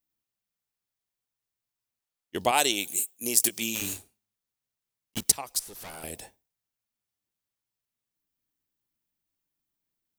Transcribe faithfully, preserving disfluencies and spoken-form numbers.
Your body needs to be detoxified.